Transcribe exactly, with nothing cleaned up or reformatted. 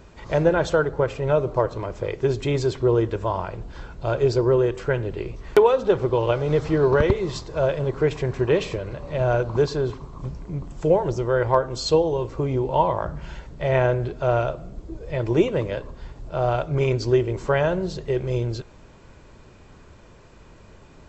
And then I started questioning other parts of my faith. Is Jesus really divine? Uh, is there really a Trinity? It was difficult. I mean, if you're raised uh, in the Christian tradition, uh, this is forms the very heart and soul of who you are. And, uh, and leaving it uh, means leaving friends. It means